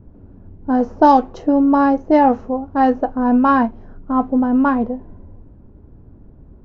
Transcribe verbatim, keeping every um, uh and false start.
I thought to myself as I made up my mind.